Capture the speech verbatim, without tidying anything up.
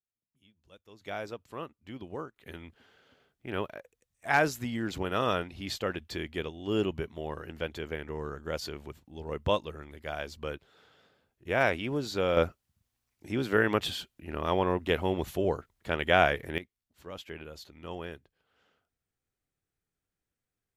you let those guys up front do the work. And, you know, as the years went on, he started to get a little bit more inventive and or aggressive with Leroy Butler and the guys. But, yeah, he was uh, he was very much, you know, I want to get home with four kind of guy. And it frustrated us to no end.